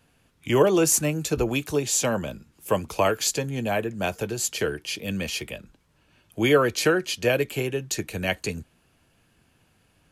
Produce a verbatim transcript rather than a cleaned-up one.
You're listening to the weekly sermon from Clarkston United Methodist Church in Michigan. We are a church dedicated to connecting